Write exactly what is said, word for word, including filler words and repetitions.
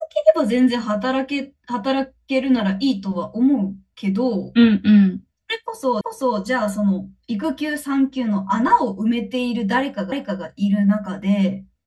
ければ全然働け、働けるならいいとは思うけど、うんうん。それこそ、こそ、じゃあその、育休産休の穴を埋めている誰かが、誰かがいる中で、